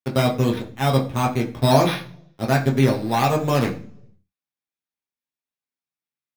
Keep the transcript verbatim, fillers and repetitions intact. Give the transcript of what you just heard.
about those out-of-pocket costs. Now, that could be a lot of money.